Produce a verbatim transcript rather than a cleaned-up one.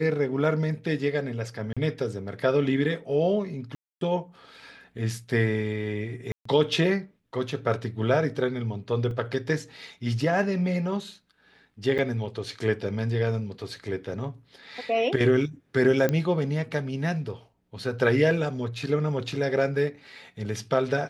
regularmente llegan en las camionetas de Mercado Libre o incluso este, en coche, coche particular y traen el montón de paquetes y ya de menos llegan en motocicleta, me han llegado en motocicleta, ¿no? Ok. Pero el, pero el amigo venía caminando, o sea, traía la mochila, una mochila grande en la espalda